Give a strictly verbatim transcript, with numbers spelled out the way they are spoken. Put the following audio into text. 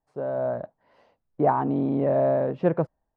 يعني آه، شركة